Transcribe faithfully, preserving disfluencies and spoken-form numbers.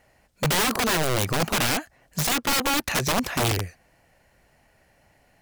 दा गलायनाय मैगंफोरा जाब्लाबो थाजिम थायो।